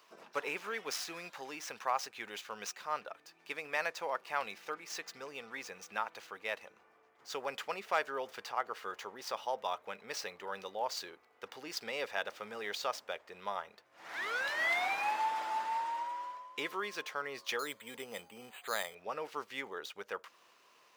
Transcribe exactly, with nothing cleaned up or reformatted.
But Avery was suing police and prosecutors for misconduct, giving Manitowoc County thirty-six million reasons not to forget him. So when twenty-five-year-old photographer Teresa Halbach went missing during the lawsuit, the police may have had a familiar suspect in mind. Avery's attorneys Jerry Buting and Dean Strang won over viewers with their